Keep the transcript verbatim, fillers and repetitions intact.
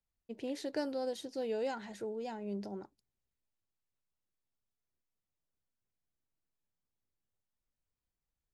你平时更多的是做有氧还是无氧运动呢？